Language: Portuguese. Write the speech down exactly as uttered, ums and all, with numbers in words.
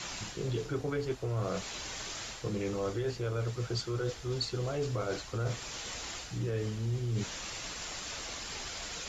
Entendi. Porque eu conversei com uma, com uma menina uma vez e ela era professora do ensino mais básico, né? E aí